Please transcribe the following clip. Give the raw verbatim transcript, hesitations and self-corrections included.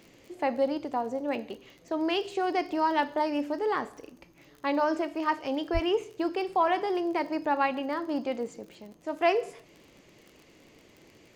February two thousand twenty. So make sure that you all apply before the last date. And also if you have any queries, you can follow the link that we provide in our video description. So friends,